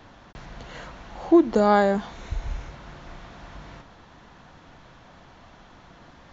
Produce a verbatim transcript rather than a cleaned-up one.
худая